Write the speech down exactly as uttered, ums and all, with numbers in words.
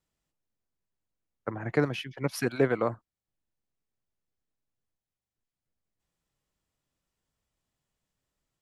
طب ما احنا كده ماشيين في نفس الليفل، اه.